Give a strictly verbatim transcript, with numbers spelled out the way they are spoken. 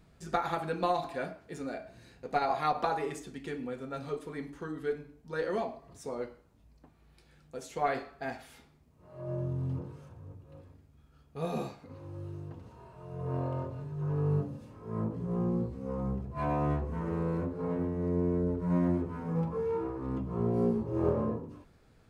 It's about having a marker, isn't it? About how bad it is to begin with and then hopefully improving later on. So let's try F. Oh.